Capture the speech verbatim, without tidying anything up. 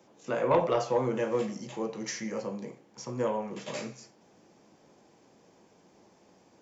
like one plus one will never be equal to three or something something along those lines